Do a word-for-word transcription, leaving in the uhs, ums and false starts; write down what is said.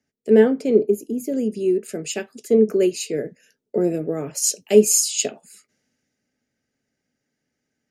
The mountain is easily viewed from Shackleton Glacier or the Ross Ice Shelf.